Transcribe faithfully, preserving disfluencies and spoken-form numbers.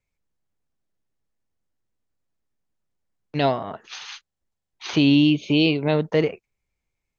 No, sí, sí, me gustaría.